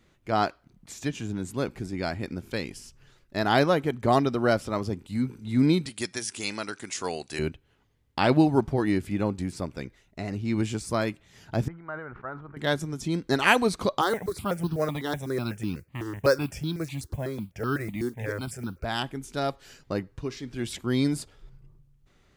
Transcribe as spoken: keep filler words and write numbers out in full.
got stitches in his lip because he got hit in the face. And I like had gone to the refs and I was like, you you need to get this game under control, dude. I will report you if you don't do something. And he was just like, I think he might have been friends with the guys on the team. And I was cl- I was friends with one of the guys on the other team. But the team was just playing dirty, dude. Hitting us in the back and stuff, like pushing through screens.